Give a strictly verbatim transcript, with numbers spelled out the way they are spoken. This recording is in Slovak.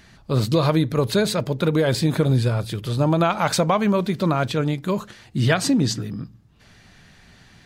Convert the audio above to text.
zdĺhavý proces a potrebuje aj synchronizáciu. To znamená, ak sa bavíme o týchto náčelníkoch, ja si myslím,